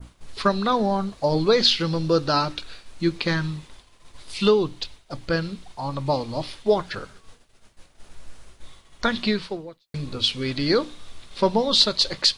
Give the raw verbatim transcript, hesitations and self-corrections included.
From now on, always remember that you can float a pen on a bowl of water. Thank you for watching this video. For more such experiments,